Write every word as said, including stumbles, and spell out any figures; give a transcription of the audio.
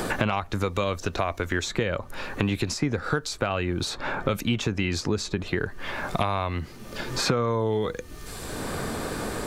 an octave above the top of your scale. And you can see the hertz values of each of these listed here. Um, so